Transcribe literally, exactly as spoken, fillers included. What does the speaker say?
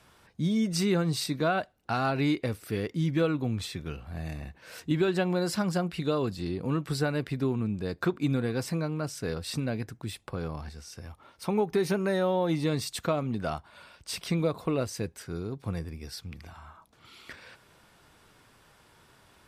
이지현 씨가 알이에프의 이별 공식을. 예. 이별 장면에서 항상 비가 오지. 오늘 부산에 비도 오는데 급 이 노래가 생각났어요. 신나게 듣고 싶어요 하셨어요. 선곡되셨네요. 이지현 씨 축하합니다. 치킨과 콜라 세트 보내드리겠습니다.